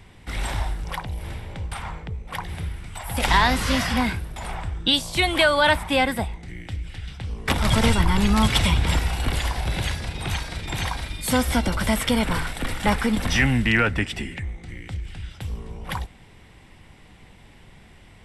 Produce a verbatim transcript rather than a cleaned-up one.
安心しな。一瞬で終わらせてやるぜ。ここでは何も起きていない。さっさと片付ければ楽に。準備はできている。